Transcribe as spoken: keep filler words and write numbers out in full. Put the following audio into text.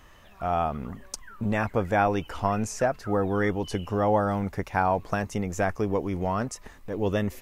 um, Napa Valley concept where we're able to grow our own cacao, planting exactly what we want, that will then